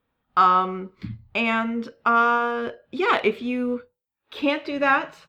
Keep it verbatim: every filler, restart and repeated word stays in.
Um, and uh, yeah, if you can't do that,